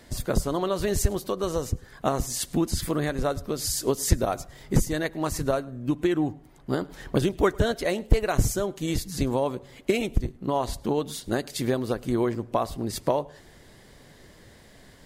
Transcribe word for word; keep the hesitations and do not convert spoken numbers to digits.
classificação, não, mas nós vencemos todas as, as disputas que foram realizadas com as outras cidades. Esse ano é com uma cidade do Peru. Né? Mas o importante é a integração que isso desenvolve entre nós todos, né, que tivemos aqui hoje no Paço Municipal.